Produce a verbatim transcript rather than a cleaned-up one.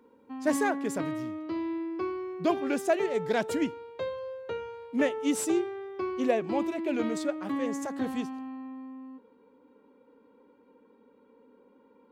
C'est ça que ça veut dire. Donc le salut est gratuit. Mais ici, il a montré que le monsieur a fait un sacrifice.